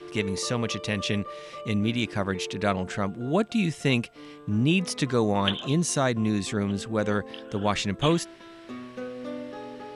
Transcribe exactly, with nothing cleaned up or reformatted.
giving so much attention in media coverage to Donald Trump. What do you think needs to go on inside newsrooms, whether the Washington Post,